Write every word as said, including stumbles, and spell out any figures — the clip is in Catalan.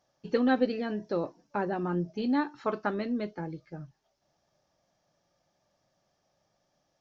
I té una brillantor adamantina fortament metàl·lica.